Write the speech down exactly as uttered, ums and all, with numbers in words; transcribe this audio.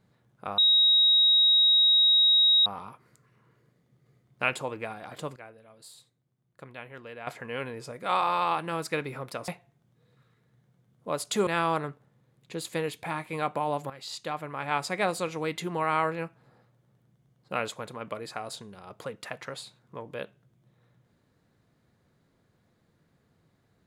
Uh, uh, and I told the guy, I told the guy that I was coming down here late afternoon, and he's like, oh, no, it's going to be hump day. Hey. Well, it's two now, and I'm just finished packing up all of my stuff in my house. I got to wait two more hours, you know. So I just went to my buddy's house and uh, played Tetris a little bit.